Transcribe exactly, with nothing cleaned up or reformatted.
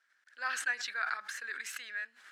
Last night you got absolutely steaming.